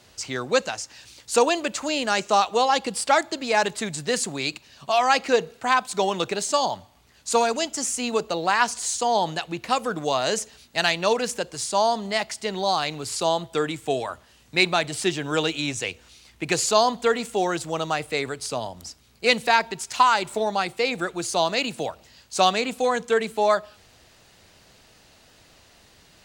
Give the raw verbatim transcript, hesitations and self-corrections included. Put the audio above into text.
here with us. So in between, I thought, well, I could start the Beatitudes this week, or I could perhaps go and look at a psalm. So I went to see what the last psalm that we covered was, and I noticed that the psalm next in line was Psalm thirty-four. Made my decision really easy, because Psalm thirty-four is one of my favorite psalms. In fact, it's tied for my favorite with Psalm eighty-four. Psalm eighty-four and thirty-four